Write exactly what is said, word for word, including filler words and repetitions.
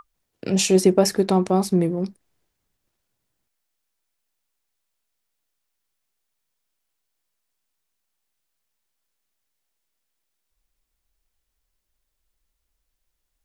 Je sais pas ce que t'en penses, mais bon.